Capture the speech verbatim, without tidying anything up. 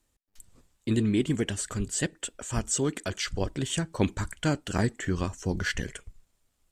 In den Medien wird das Konzeptfahrzeug als sportlicher, kompakter Dreitürer vorgestellt.